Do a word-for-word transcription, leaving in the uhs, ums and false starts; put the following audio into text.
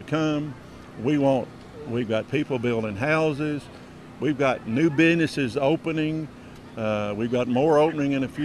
Come, we want, we've got people building houses, we've got new businesses opening, uh, we've got more opening in a few